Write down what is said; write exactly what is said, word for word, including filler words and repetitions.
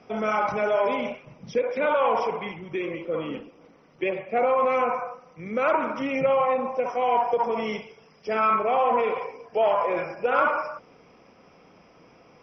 مرد ندارید چه تلاش بیهوده میکنید؟ بهتر آن است مرگی را انتخاب بکنید که همراه با عزت